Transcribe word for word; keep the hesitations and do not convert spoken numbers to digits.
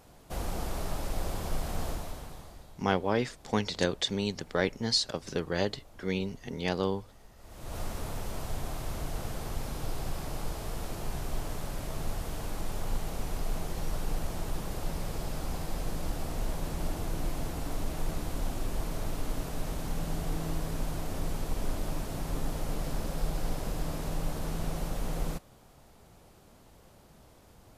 My wife pointed out to me the brightness of the red, green, and yellow